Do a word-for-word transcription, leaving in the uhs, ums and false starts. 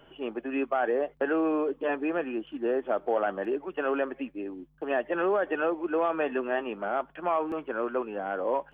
ရှင်ဘယ်သူတွေပါတယ်ဘယ်လိုအကြံပေးမဲ့လူတွေရှိတယ်ဆိုတာပေါ်လာမယ်လေအခုကျွန်တော်တို့လည်းမသိသေးဘူးခင်ဗျာကျွန်တော်တို့ကကျွန်တော်တို့အခုလုပ်ရမယ့်လုပ်ငန်းတွေမှာပထမဦးဆုံးကျွန်တော်တို့လုပ်နေတာကတော့